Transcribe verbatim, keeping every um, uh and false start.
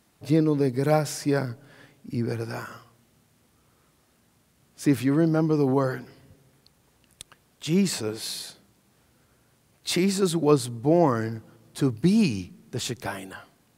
lleno de gracia y verdad. See, if you remember the word, Jesus, Jesus was born to be the Shekinah.